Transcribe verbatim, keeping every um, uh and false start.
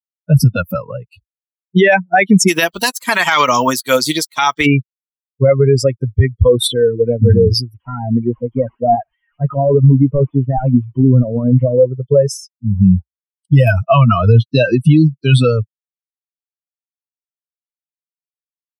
That's what that felt like. Yeah, I can see that, but that's kind of how it always goes. You just copy whoever it is, like the big poster or whatever it is at the time, and just like, yes, that. Like all the movie posters now use blue and orange all over the place. Mm-hmm. Yeah. Oh no. There's yeah, if you there's a